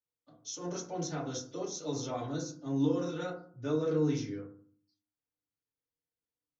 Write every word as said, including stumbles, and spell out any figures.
Són responsables tots els homes en l'ordre de la religió.